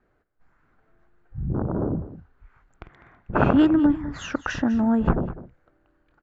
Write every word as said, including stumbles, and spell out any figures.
фильмы с шукшиной